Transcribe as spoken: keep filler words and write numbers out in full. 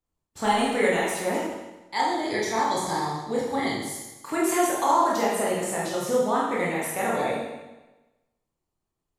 Planning for your next trip? Elevate your travel style with Quince. Quince has all the jet-setting essentials you'll want for your next getaway.